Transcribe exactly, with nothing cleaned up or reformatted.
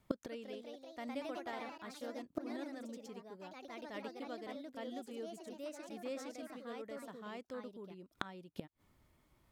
ഉത്രയിലെ തന്റെ കൊട്ടാരം അശോകൻ പുനർനിർമ്മിച്ചിരിക്കുക തടിക്കു പകരം കല്ലുപയോഗിച്ചും വിദേശ ശില്പികളുടെ സഹായത്തോടു കൂടിയും ആയിരിക്കാം.